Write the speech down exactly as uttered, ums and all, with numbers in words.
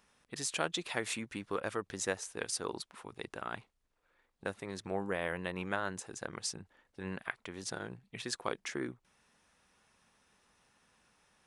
It is tragic how few people ever possess their souls before they die. Nothing is more rare in any man, says Emerson, than an act of his own. It is quite true.